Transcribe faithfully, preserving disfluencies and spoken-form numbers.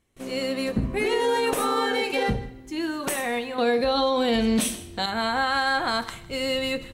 If you really want to get to where you're going, ah, if you